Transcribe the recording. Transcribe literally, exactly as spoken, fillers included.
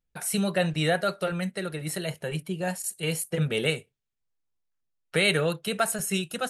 Máximo candidato actualmente, lo que dicen las estadísticas, es Dembélé. Pero, ¿qué pasa si, qué pasa